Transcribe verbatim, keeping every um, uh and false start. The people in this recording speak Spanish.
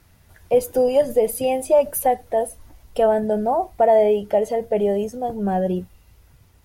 Estudios de Ciencia Exactas que abandonó para dedicarse al periodismo en Madrid.